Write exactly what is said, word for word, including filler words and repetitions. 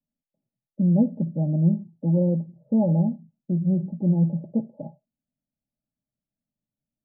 In most of Germany, the word Schorle is used to denote a spritzer.